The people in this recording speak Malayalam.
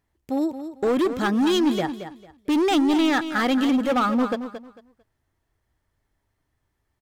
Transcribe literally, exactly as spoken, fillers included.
പൂ ഒരു ഭംഗിയുമില്ല. പിന്നെ എങ്ങനെയാ ആരെങ്കിലും ഇത് വാങ്ങുക?